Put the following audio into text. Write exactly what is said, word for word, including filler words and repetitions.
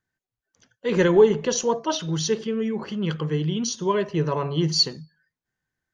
Agraw-a yekka s waṭas deg usaki i yukin Yiqbayliyen s twaɣit yeḍran yid-sen.